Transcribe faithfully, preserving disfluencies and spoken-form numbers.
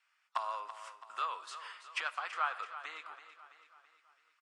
of those. Jeff, I drive a big...